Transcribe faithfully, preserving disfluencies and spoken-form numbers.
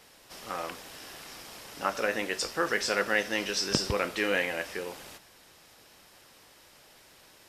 Um, not that I think it's a perfect setup or anything, just this is what I'm doing, and I feel